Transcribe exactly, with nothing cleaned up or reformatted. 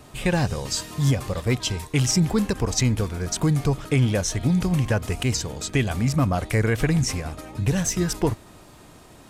Gerados y aproveche el cincuenta por ciento de descuento en la segunda unidad de quesos de la misma marca y referencia. Gracias por